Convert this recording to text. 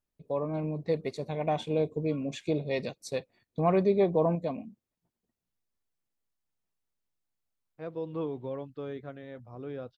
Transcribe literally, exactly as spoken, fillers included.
গরমের মধ্যে বেঁচে থাকাটা আসলে খুবই মুশকিল হয়ে যাচ্ছে। তোমার ওইদিকে গরম কেমন? হ্যাঁ বন্ধু, গরম তো এখানে ভালোই আছে।